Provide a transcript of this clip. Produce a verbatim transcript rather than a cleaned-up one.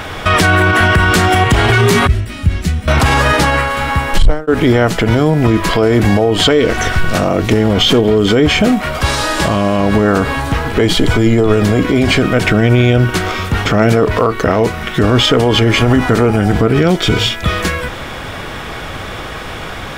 Saturday afternoon we played Mosaic, a game of Civilization, uh, where basically you're in the ancient Mediterranean trying to work out your civilization to be better than anybody else's.